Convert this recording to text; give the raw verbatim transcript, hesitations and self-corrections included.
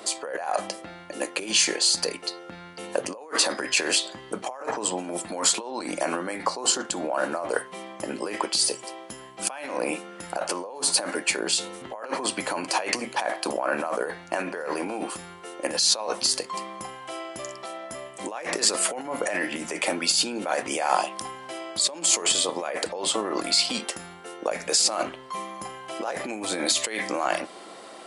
spread out in a gaseous state. At lower temperatures, the particles will move more slowly and remain closer to one another in the liquid state. Finally, at the lowest temperatures, particles become tightly packed to one another and barely move in a solid state. Light is a form of energy that can be seen by the eye. Some sources of light also release heat, like the sun. Light moves in a straight line,